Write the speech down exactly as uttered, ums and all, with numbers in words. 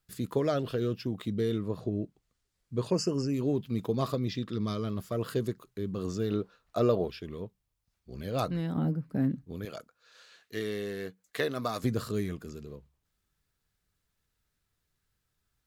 לפי כל ההנחיות שהוא קיבל וכו', בחוסר זהירות מקומה חמישית למעלה נפל חבק ברזל על הראש שלו, הוא נהרג. נהרג, כן. הוא נהרג. כן, המעביד אחראי על כזה דבר.